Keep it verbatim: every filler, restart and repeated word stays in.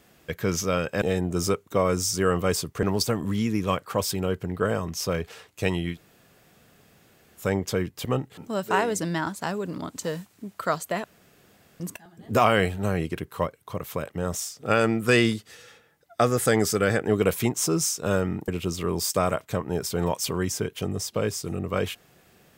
because uh, and the Zip guys, zero invasive perennials, don't really like crossing open ground. So can you thing to to mint? Well, if I was a mouse, I wouldn't want to cross that. No, no, you get a quite quite a flat mouse. Um, the other things that are happening, we've got Offences. Um, it is a real startup company that's doing lots of research in this space and innovation.